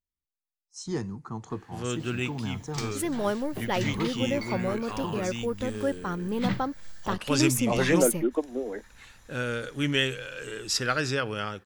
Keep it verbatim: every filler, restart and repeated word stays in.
যে মই মোৰ ফ্লাইট ধৰিবলৈ সময়মতে এয়াৰপোৰ্টত গৈ পাম নে নাপাম তাকে চিন্তা হৈছে। Euh, oui, mais euh, c'est la réserve. Hein.